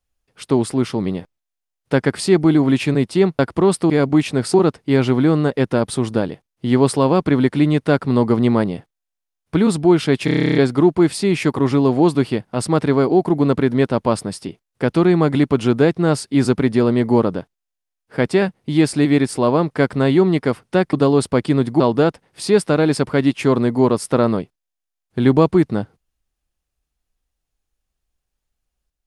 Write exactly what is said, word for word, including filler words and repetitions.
что услышал меня. Так как все были увлечены тем, как просто и обычных сород и оживленно это обсуждали. Его слова привлекли не так много внимания. Плюс большая часть группы все еще кружила в воздухе, осматривая округу на предмет опасностей, которые могли поджидать нас и за пределами города. Хотя, если верить словам как наемников, так удалось покинуть город солдат, все старались обходить черный город стороной. Любопытно,